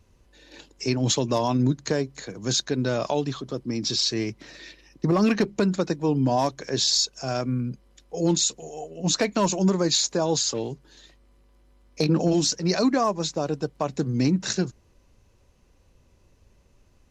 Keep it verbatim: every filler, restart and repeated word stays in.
En ons sal daaraan moet kyk, wiskunde, al die goed wat mense sê. Die belangrike punt wat ek wil maak is, um, ons, ons kyk na ons onderwysstelsel, en ons, in die ou dae was daar 'n departement gewees,